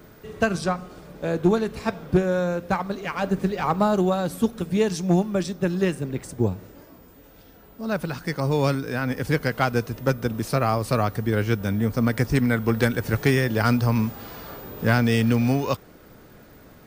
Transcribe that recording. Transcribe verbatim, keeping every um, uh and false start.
ترجع دول تحب تعمل إعادة الإعمار وسوق فيرج مهمة جدا لازم نكسبوها. والله في الحقيقة هو يعني إفريقيا قاعدة تتبدل بسرعة وسرعة كبيرة جدا. اليوم ثم كثير من البلدان الإفريقية اللي عندهم يعني نمو